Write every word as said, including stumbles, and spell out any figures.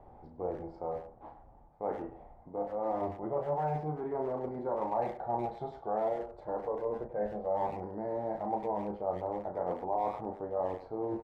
it's bugging, so fuck it. But um, we're gonna jump right into the video, man. I'm gonna need y'all to like, comment, subscribe, turn post notifications on. And man, I'm gonna go and let y'all know I got a vlog coming for y'all too.